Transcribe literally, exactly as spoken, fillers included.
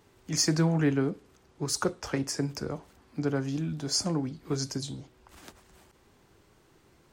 Il s'est déroulé le au Scott Trade Center de la ville de Saint Louis aux États-Unis.